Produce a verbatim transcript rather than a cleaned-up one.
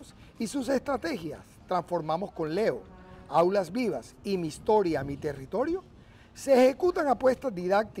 y sus estrategias. Transformamos con Leo, Aulas Vivas y Mi Historia, Mi Territorio se ejecutan apuestas didácticas